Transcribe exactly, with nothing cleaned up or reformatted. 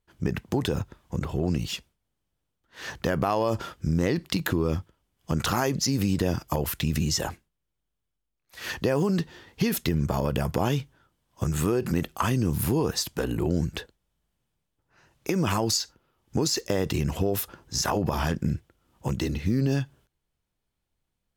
mit Butter und Honig. Der Bauer melkt die Kuh und treibt sie wieder auf die Wiese. Der Hund hilft dem Bauer dabei und wird mit einer Wurst belohnt. Im Haus muss er den Hof sauber halten und den Hühnern